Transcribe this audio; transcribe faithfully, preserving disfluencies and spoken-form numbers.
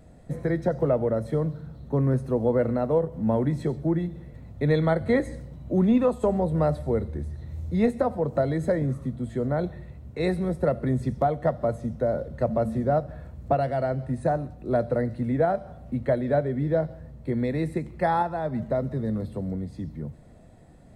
Estrecha colaboración con nuestro gobernador Mauricio Curi. En el Marqués, unidos somos más fuertes, y esta fortaleza institucional es nuestra principal capacita, capacidad para garantizar la tranquilidad y calidad de vida que merece cada habitante de nuestro municipio.